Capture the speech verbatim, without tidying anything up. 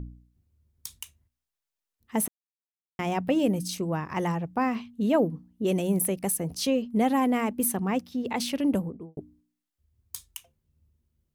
ya bayyana cewa a Laraba yau yanayin zai kasance na rana bisa maki ashirin da hudu.